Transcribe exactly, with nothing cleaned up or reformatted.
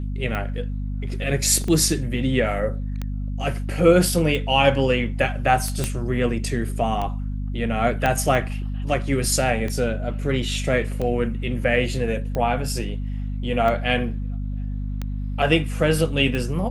you know, an explicit video, like personally, I believe that that's just really too far. You know, that's like, like you were saying, it's a, a pretty straightforward invasion of their privacy, you know, and I think presently there's not